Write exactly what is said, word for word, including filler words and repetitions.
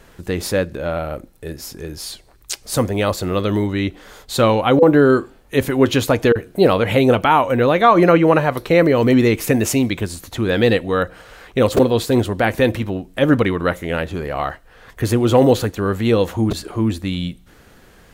that they said uh, is is something else in another movie. So I wonder if it was just like they're, you know, they're hanging about and they're like, oh, you know, you want to have a cameo. Maybe they extend the scene because it's the two of them in it, where, you know, it's one of those things where back then people, everybody would recognize who they are, because it was almost like the reveal of who's who's the